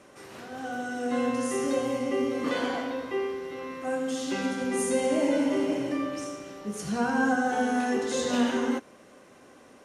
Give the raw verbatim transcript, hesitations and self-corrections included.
It's hard to shine.